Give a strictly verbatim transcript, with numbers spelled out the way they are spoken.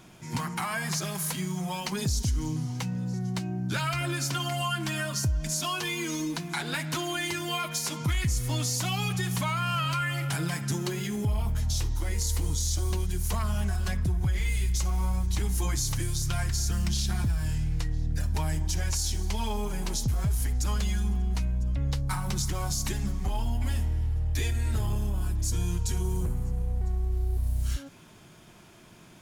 My eyes off you, always true. Lord, there's no one else, it's only you. I like the way you walk, so graceful, so divine. I like the way you walk, so graceful, so divine. I like the way you talk, your voice feels like sunshine. That white dress you wore, it was perfect on you. I was lost in the moment, didn't know what to do.